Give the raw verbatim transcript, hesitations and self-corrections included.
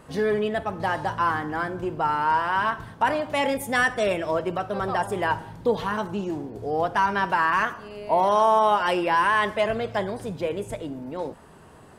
journey na pagdadaanan, di ba? Parang yung parents natin, o, di ba, tumanda sila to have you. O, tama ba? Yeah. O, ayan. Pero may tanong si Jenny sa inyo.